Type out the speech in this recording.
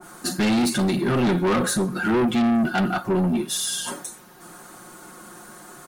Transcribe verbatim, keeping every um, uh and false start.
It is based on the earlier works of Origen and Apollonius.